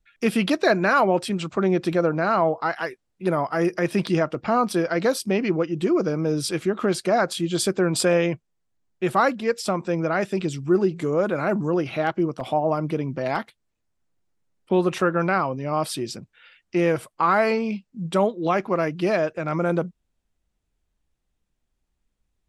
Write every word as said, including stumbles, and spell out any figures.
if you get that now, while teams are putting it together now, I, I you know, I, I think you have to pounce it. I guess maybe what you do with him is if you're Chris Getz, you just sit there and say, if I get something that I think is really good and I'm really happy with the haul I'm getting back, pull the trigger now in the off season. If I don't like what I get and I'm going to end up